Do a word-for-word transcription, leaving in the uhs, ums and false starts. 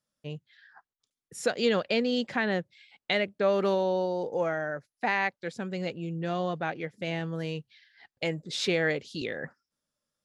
So, you know, any kind of anecdotal or fact or something that you know about your family and share it here.